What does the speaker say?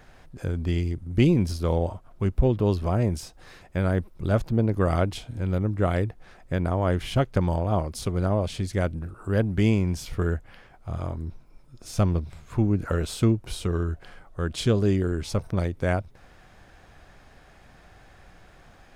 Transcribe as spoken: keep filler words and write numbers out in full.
Uh, the beans, though, we pulled those vines, and I left them in the garage and let them dried, and now I've shucked them all out. So now she's got red beans for um, some food or soups or, or chili or something like that.